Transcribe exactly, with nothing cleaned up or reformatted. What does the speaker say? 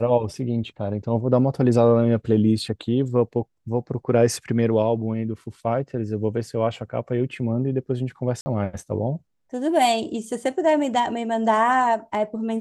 Ó, é o seguinte, cara, então eu vou dar uma atualizada na minha playlist aqui, vou, po- vou procurar esse primeiro álbum aí do Foo Fighters, eu vou ver se eu acho a capa, eu te mando e depois a gente conversa mais, tá bom? Tudo bem. E se você puder me dar, me mandar é, por